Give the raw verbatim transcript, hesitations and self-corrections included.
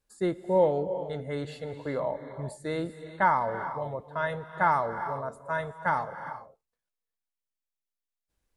say quo in Haitian Creole. You say cow. One more time, cow. One last time, cow.